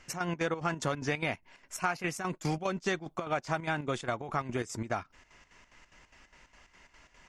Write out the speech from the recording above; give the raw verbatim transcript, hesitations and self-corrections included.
상대로 한 전쟁에 사실상 두 번째 국가가 참여한 것이라고 강조했습니다.